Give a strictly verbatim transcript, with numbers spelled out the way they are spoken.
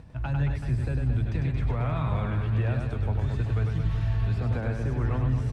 Annexe et scène de territoire, le vidéaste propose cette fois-ci de s'intéresser aux gens